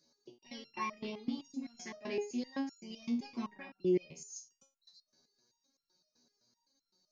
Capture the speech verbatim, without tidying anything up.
El arrianismo desapareció de Occidente con rapidez.